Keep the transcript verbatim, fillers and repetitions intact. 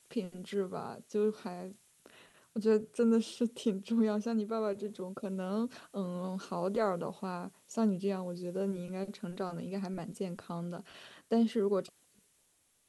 品质吧，就还我觉得真的是挺重要。像你爸爸这种，可能嗯好点儿的话，像你这样，我觉得你应该成长的应该还蛮健康的。但是如果